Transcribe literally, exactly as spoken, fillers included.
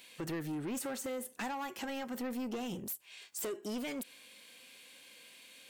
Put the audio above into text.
with review resources. I don't like coming up with review games. So even